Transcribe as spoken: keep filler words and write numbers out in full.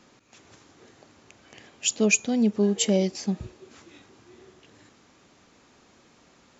что что не получается